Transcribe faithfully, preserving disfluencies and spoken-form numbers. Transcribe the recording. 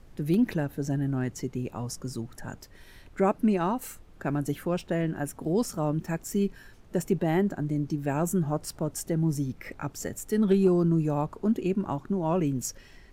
De Winkler für seine neue C D ausgesucht hat. Drop Me Off kann man sich vorstellen als Großraumtaxi, das die Band an den diversen Hotspots der Musik absetzt, in Rio, New York und eben auch New Orleans.